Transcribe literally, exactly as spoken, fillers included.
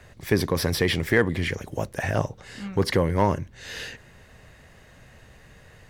physical sensation of fear because you're like, what the hell? Mm. What's going on?